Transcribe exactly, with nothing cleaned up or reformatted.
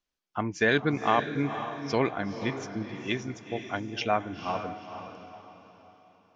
Am selben Abend soll ein Blitz in die Eselsburg eingeschlagen haben.